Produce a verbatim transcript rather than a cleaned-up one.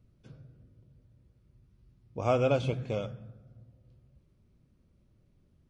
وهذا لا شك